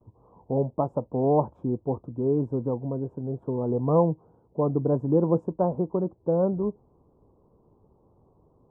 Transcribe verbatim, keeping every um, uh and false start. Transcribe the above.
ou um passaporte português ou de alguma descendência ou alemão, quando brasileiro, você está reconectando